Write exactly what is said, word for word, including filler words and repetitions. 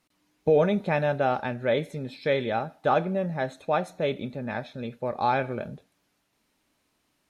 Born in Canada and raised in Australia, Duignan has twice played internationally for Ireland.